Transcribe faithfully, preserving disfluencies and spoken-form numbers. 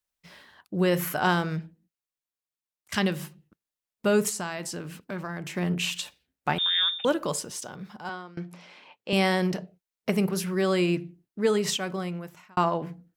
with um, kind of both sides of, of our entrenched political system. Um, and I think was really, really struggling with how